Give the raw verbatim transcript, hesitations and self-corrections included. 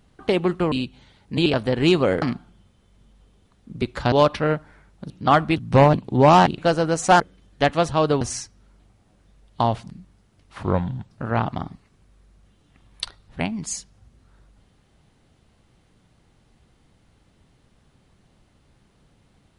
able to be near of the river because water was not be boiling. Why? Because of the sun. That was how the was of from Rama. Friends,